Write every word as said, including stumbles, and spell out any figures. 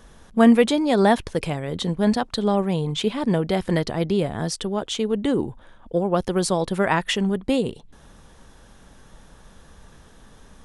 When Virginia left the carriage and went up to Laureen, she had no definite idea as to what she would do, or what the result of her action would be.